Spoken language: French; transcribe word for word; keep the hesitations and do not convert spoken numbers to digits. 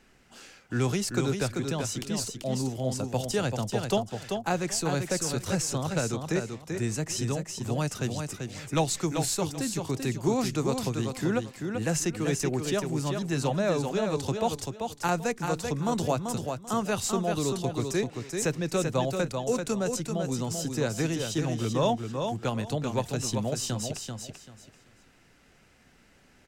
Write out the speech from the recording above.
Le risque, le de, risque percuter de percuter un cycliste, un cycliste en ouvrant en sa portière, est, portière important. est important. Avec ce avec réflexe, ce réflexe très simple à adopter, à adopter des, accidents des accidents vont être évités. Être évités. Lorsque vous Lorsque sortez vous du côté gauche de votre véhicule, véhicule la sécurité routière vous invite désormais à ouvrir votre porte avec votre main droite. Inversement de l'autre côté, cette méthode va en fait automatiquement vous inciter à vérifier l'angle mort, vous permettant de voir facilement si un cycliste